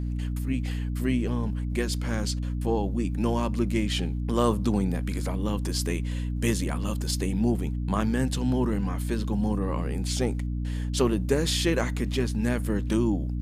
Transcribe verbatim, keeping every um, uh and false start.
Free, free um guest pass for a week, no obligation. Love doing that because I love to stay busy. I love to stay moving. My mental motor and my physical motor are in sync. So the desk shit I could just never do.